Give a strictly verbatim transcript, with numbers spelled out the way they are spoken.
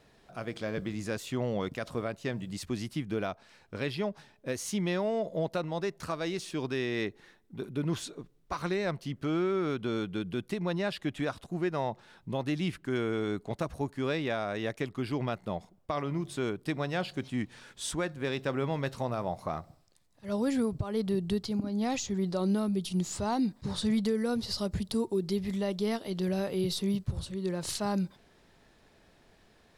Avec la labellisation quatre-vingtième du dispositif de la région, Siméon, on t'a demandé de travailler sur des... de, de nous parler un petit peu de, de, de témoignages que tu as retrouvés dans, dans des livres que, qu'on t'a procurés il y a, il y a quelques jours maintenant. Parle-nous de ce témoignage que tu souhaites véritablement mettre en avant. Hein. Alors oui, je vais vous parler de deux témoignages, celui d'un homme et d'une femme. Pour celui de l'homme, ce sera plutôt au début de la guerre et, de la, et celui pour celui de la femme